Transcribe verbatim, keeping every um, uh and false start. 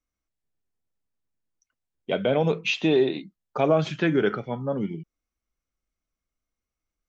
Ya ben onu işte kalan süte göre kafamdan uydurdum.